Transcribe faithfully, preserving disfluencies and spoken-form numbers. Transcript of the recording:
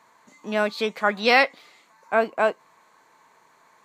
no shade card yet. Uh, uh,